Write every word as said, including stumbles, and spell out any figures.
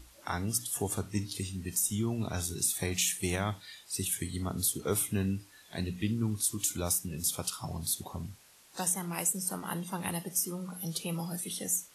Angst vor verbindlichen Beziehungen, also es fällt schwer, sich für jemanden zu öffnen, eine Bindung zuzulassen, ins Vertrauen zu kommen. Was ja meistens so am Anfang einer Beziehung ein Thema häufig ist.